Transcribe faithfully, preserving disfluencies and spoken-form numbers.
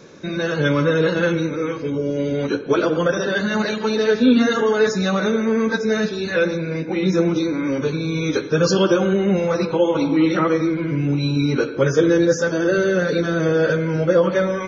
وما لها من فروج والأرض مددناها وألقينا فيها رواسي وأنبتنا فيها من كل زوج بهيج تبصرة وذكرى لكل عبد منيب ونزلنا من السماء ماء مباركا